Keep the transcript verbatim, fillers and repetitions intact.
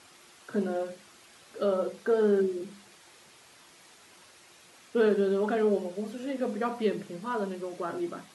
可能呃更对对对，我感觉我们公司是一个比较扁平化的那种管理吧。